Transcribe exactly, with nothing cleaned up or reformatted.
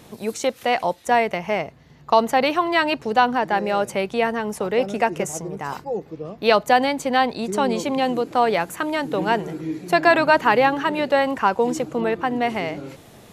육십 대 업자에 대해 검찰이 형량이 부당하다며 제기한 항소를 기각했습니다. 이 업자는 지난 이천이십 년부터 약 삼 년 동안 쇳가루가 다량 함유된 가공식품을 판매해